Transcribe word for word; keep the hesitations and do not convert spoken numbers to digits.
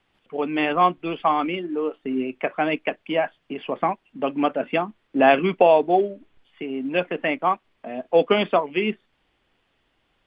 Pour une maison de deux cent mille, là, c'est quatre-vingt-quatre piastres et soixante d'augmentation. La rue Pabot, c'est neuf et cinquante. Euh, aucun service.